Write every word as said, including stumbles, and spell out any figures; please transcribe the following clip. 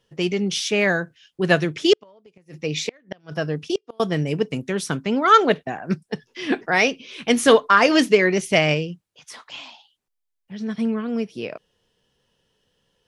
They didn't share with other people, because if they shared them with other people, then they would think there's something wrong with them. Right. And so I was there to say, it's okay. There's nothing wrong with you.